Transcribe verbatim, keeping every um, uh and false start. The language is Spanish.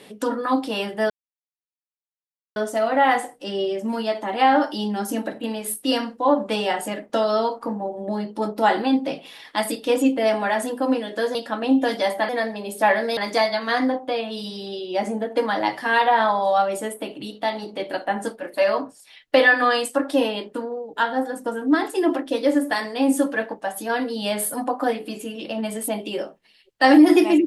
El turno que es de doce horas es muy atareado y no siempre tienes tiempo de hacer todo como muy puntualmente. Así que si te demoras cinco minutos de medicamento, ya están en administrar ya llamándote y haciéndote mala cara o a veces te gritan y te tratan súper feo. Pero no es porque tú hagas las cosas mal, sino porque ellos están en su preocupación y es un poco difícil en ese sentido. También es difícil